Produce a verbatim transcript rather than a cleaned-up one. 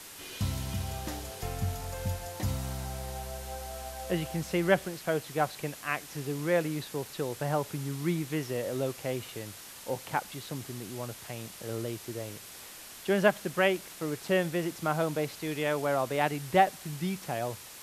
As you can see, reference photographs can act as a really useful tool for helping you revisit a location or capture something that you want to paint at a later date. Join us after the break for a return visit to my home-based studio, where I'll be adding depth and detail